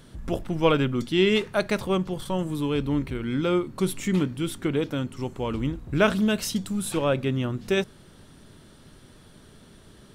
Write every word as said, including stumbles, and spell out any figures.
pour pouvoir la débloquer. À quatre-vingts pour cent, vous aurez donc le costume de squelette, hein, toujours pour Halloween. La Rimaxitou sera à gagner en test.